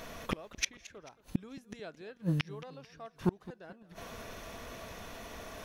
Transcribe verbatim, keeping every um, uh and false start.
club শিষ্যরা Luis দিয়াজের জোরালো shot রুখে দেন